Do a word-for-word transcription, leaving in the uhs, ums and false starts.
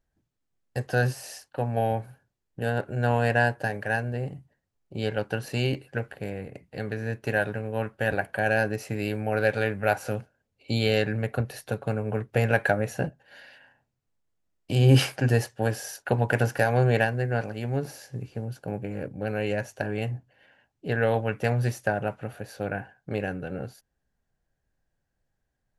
Entonces, como yo no era tan grande y el otro sí, lo que en vez de tirarle un golpe a la cara, decidí morderle el brazo y él me contestó con un golpe en la cabeza. Y después como que nos quedamos mirando y nos reímos, dijimos como que bueno, ya está bien. Y luego volteamos y estaba la profesora mirándonos.